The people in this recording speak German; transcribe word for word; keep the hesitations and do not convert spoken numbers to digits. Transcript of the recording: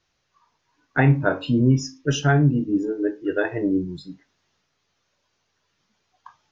Ein paar Teenies beschallen die Wiese mit ihrer Handymusik.